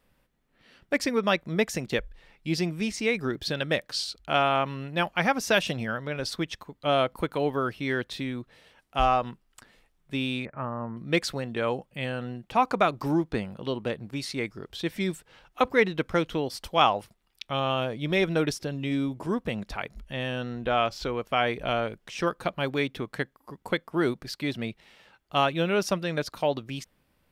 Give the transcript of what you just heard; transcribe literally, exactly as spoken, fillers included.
Mixing with my mixing tip, using V C A groups in a mix. Um, now, I have a session here. I'm going to switch uh, quick over here to um, the um, mix window and talk about grouping a little bit in V C A groups. If you've upgraded to Pro Tools twelve, uh, you may have noticed a new grouping type. And uh, so if I uh, shortcut my way to a quick, quick group, excuse me, uh, you'll notice something that's called a V C A.